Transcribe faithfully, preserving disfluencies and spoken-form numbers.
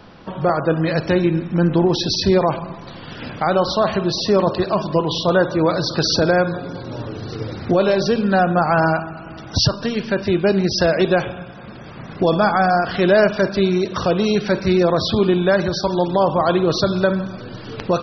بعد المئتين من دروس السيرة على صاحب السيرة أفضل الصلاة وأزكى السلام. ولا زلنا مع سقيفة بني ساعدة ومع خلافة خليفة رسول الله صلى الله عليه وسلم